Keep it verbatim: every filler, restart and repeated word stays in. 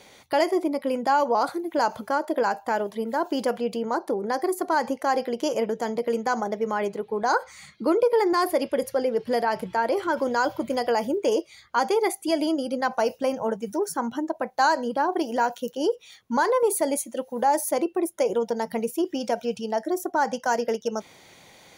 ಕಳೆದ ದಿನಗಳಿಂದ ವಾಹನಗಳ ಅಪಘಾತಗಳಾಗ್ತಾ ಇರೋದ್ರಿಂದ ಪಿಡಬ್ಲ್ಯೂಡಿ ಮತ್ತು ನಗರಸಭಾ ಅಧಿಕಾರಿಗಳಿಗೆ ಎರಡು ತಂಡಗಳಿಂದ ಮನವಿ ಮಾಡಿದರೂ ಕೂಡ ಗುಂಡಿಗಳನ್ನು ಸರಿಪಡಿಸುವಲ್ಲಿ ವಿಫಲರಾಗಿದ್ದಾರೆ. ಹಾಗೂ ನಾಲ್ಕು ದಿನಗಳ ಹಿಂದೆ ಅದೇ ರಸ್ತೆಯಲ್ಲಿ ನೀರಿನ ಪೈಪ್ಲೈನ್ ಒಡೆದಿದ್ದು ಸಂಬಂಧಪಟ್ಟ ನೀರಾವರಿ ಇಲಾಖೆಗೆ ಮನವಿ ಸಲ್ಲಿಸಿದರೂ ಕೂಡ ಸರಿಪಡಿಸದೇ ಇರುವುದನ್ನು ಖಂಡಿಸಿ ಪಿಡಬ್ಲ್ಯೂಡಿ ನಗರಸಭಾ ಅಧಿಕಾರಿಗಳಿಗೆ